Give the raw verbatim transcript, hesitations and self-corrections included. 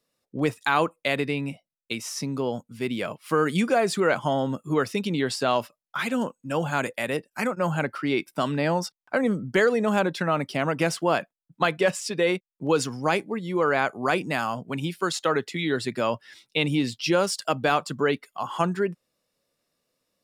without editing a single video. For you guys who are at home, who are thinking to yourself, I don't know how to edit. I don't know how to create thumbnails. I don't even barely know how to turn on a camera. Guess what? My guest today was right where you are at right now when he first started two years ago, and he is just about to break one hundred